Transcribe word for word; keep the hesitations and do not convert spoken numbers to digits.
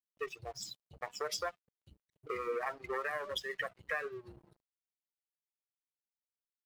más, más fuerza. Eh, han logrado conseguir capital